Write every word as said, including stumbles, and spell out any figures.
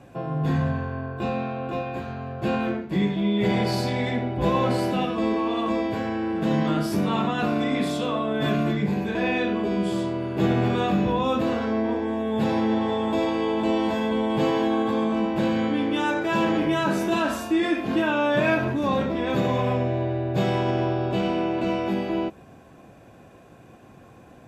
Τη λύση πώς θα βρω, να σταματήσω επιτέλους να ποταμώ. Μια καρδιά στα στήθια έχω κι εγώ.